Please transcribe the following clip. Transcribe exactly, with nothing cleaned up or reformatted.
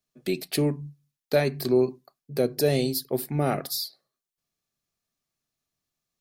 picture titled The Days of Mars.